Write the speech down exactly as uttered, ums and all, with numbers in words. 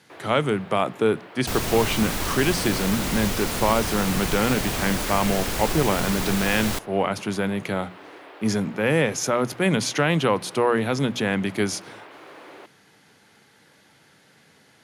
COVID, but the disproportionate criticism meant that Pfizer and Moderna became far more popular and the demand for AstraZeneca isn't there. So it's been a strange old story, hasn't it, Jan? Because